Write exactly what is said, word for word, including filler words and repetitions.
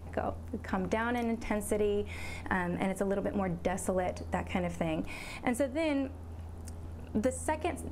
Go come down in intensity, um, and it's a little bit more desolate, that kind of thing. And so then the second